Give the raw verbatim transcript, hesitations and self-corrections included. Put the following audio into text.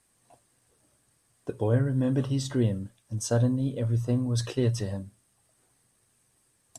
The boy remembered his dream, and suddenly everything was clear to him.